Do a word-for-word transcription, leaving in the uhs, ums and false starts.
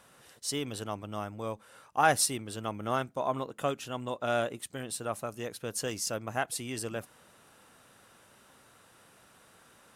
see him as a number nine. Well, I see him as a number nine, but I'm not the coach and I'm not uh, experienced enough to have the expertise. So perhaps he is a left.